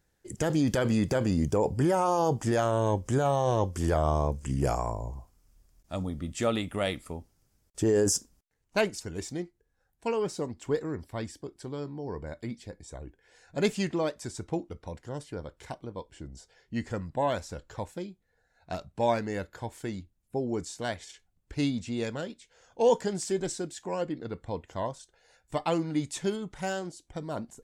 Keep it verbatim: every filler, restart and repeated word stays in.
w w w dot blah blah blah blah blah. And we'd be jolly grateful. Cheers. Thanks for listening. Follow us on Twitter and Facebook to learn more about each episode. And if you'd like to support the podcast, you have a couple of options. You can buy us a coffee at buymeacoffee forward slash pgmh, or consider subscribing to the podcast for only two pounds per month